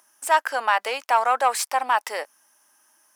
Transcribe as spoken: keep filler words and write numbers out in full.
जाखो मादै दावराव दावसिथार माथो?